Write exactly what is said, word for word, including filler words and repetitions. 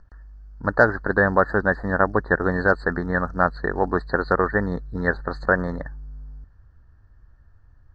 Мы также придаем большое значение работе Организации Объединенных Наций в области разоружения и нераспространения.